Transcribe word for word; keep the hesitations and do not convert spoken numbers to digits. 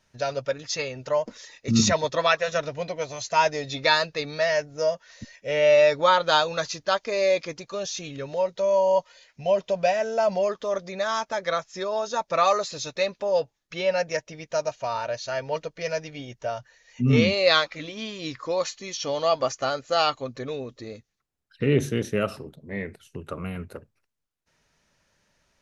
viaggiando per il centro e ci Mm. siamo trovati a un certo punto questo stadio gigante in mezzo. E guarda, una città che, che ti consiglio, molto, molto bella, molto ordinata, graziosa, però allo stesso tempo piena di attività da fare, sai, molto piena di vita. Mm. E anche lì i costi sono abbastanza contenuti. Sì, sì, sì, assolutamente, assolutamente.